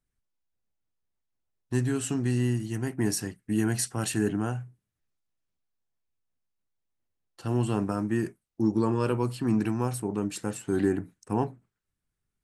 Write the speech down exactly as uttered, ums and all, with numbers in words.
Ne diyorsun, bir yemek mi yesek? Bir yemek sipariş edelim ha? Tamam, o zaman ben bir uygulamalara bakayım, indirim varsa oradan bir şeyler söyleyelim. Tamam.